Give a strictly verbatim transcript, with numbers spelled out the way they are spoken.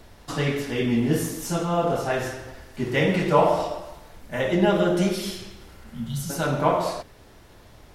trägt reminiscere, das heißt, gedenke doch, erinnere dich, das ist an Gott.